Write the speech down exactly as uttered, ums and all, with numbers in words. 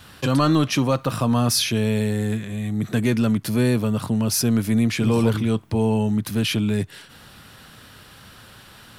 שמענו את תשובת החמאס שמתנגד למתווה, ואנחנו מעשה מבינים שלא הולך להיות פה מתווה של